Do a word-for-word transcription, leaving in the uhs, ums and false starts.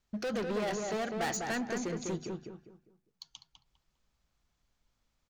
Todo debía ser bastante sencillo.